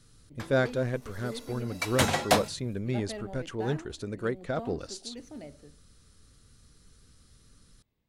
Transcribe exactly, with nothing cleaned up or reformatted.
In fact, I had perhaps borne him a grudge for what seemed to me his perpetual interest in the great capitalists.